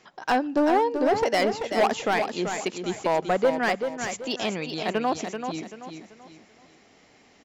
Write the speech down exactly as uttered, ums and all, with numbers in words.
Um, the one, the website that I watched right is sixty-four, but then right, sixty end already. I don't know sixty.